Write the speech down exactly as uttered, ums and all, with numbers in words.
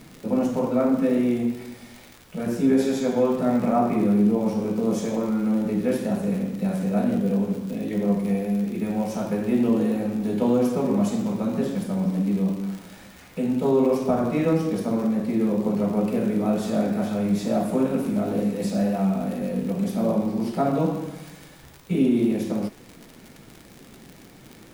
Te pones por delante y recibes ese gol tan rápido y luego sobre todo ese gol en el noventa y tres te hace, te hace daño, pero bueno, eh, yo creo que iremos aprendiendo de, de todo esto. Lo más importante es que estamos metidos en todos los partidos, que estamos metidos contra cualquier rival, sea en casa y sea fuera. Al final eh, esa era eh, lo que estábamos buscando y estamos